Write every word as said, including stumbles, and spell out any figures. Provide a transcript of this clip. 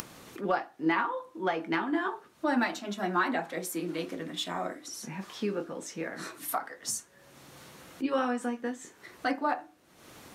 What, now? Like now now? Well, I might change my mind after I see you naked in the showers. I have cubicles here. Fuckers. You always like this? Like what?